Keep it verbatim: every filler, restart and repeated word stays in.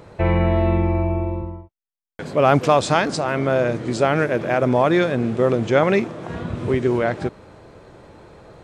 Well, I'm Klaus Heinz. I'm a designer at Adam Audio in Berlin, Germany. We do active